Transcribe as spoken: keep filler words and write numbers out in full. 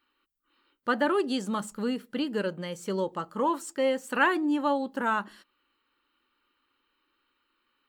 По дороге из Москвы в пригородное село Покровское с раннего утра